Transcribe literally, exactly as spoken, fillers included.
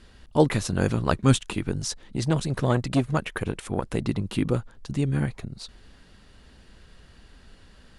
Old Casanova, like most Cubans, is not inclined to give much credit for what they did in Cuba to the Americans.